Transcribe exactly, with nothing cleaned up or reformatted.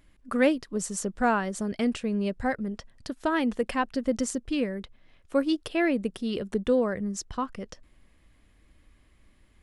Great was his surprise on entering the apartment to find the captive had disappeared, for he carried the key of the door in his pocket.